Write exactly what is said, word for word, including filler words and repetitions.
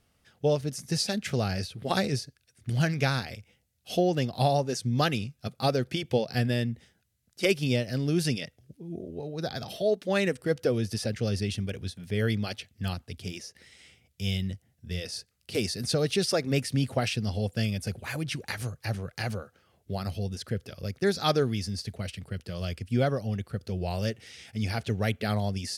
Well, if it's decentralized, why is one guy holding all this money of other people and then taking it and losing it? The whole point of crypto is decentralization, but it was very much not the case in this case. And so it just like makes me question the whole thing. It's like, why would you ever, ever, ever want to hold this crypto? Like there's other reasons to question crypto. Like if you ever owned a crypto wallet and you have to write down all these